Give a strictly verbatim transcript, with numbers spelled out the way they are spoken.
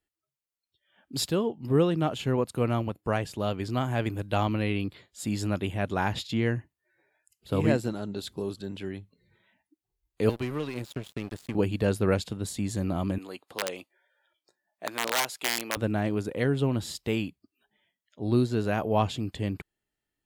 I'm still really not sure what's going on with Bryce Love. He's not having the dominating season that he had last year. So he we, has an undisclosed injury. It'll be really interesting to see what he does the rest of the season um, in league play. And then the last game of the night was Arizona State loses at Washington